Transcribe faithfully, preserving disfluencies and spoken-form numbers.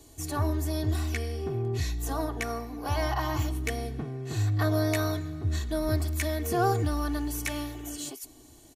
Storms in my head, don't know where I have been. I'm alone, no one to turn to, no one understands.